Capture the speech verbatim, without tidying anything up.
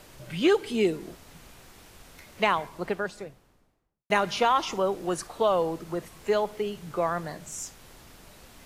rebuke you. Now, look at verse three. Now Joshua was clothed with filthy garments,